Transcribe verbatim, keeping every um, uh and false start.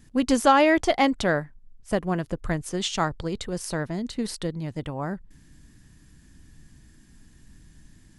"We desire to enter," said one of the princes sharply to a servant who stood near the door.